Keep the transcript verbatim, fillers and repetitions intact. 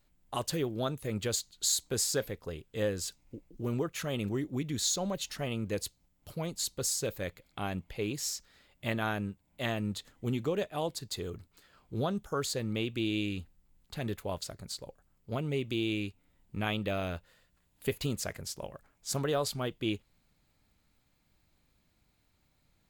I'll tell you one thing just specifically is when we're training, we, we do so much training that's point specific on pace and on, and when you go to altitude, one person may be ten to twelve seconds slower. One may be nine to fifteen seconds slower. Somebody else might be